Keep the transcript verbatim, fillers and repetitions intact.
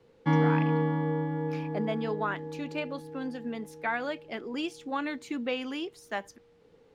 dried. And then you'll want two tablespoons of minced garlic, at least one or two bay leaves. That's